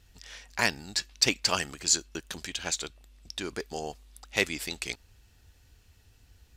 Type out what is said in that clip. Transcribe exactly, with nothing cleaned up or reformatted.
and take time because the computer has to do a bit more heavy thinking.